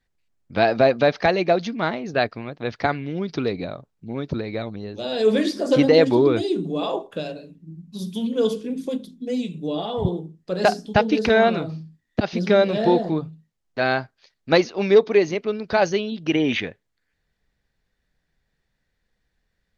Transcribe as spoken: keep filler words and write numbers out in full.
Vai, vai, vai ficar legal demais da conta. Vai ficar muito legal. Muito legal mesmo. Ah, eu vejo os Que casamentos ideia hoje tudo boa. meio igual, cara. Dos, dos meus primos foi tudo meio igual. Tá, Parece tudo tá a ficando. mesma. Tá Mesmo, ficando um é. pouco. Tá. Mas o meu, por exemplo, eu não casei em igreja.